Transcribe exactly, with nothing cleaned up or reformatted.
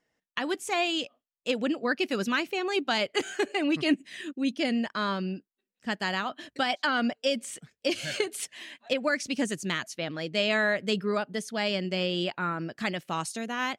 I would say it wouldn't work if it was my family, but and we can we can um, cut that out. But um, it's it's it works because it's Matt's family. They are they grew up this way, and they um, kind of foster that.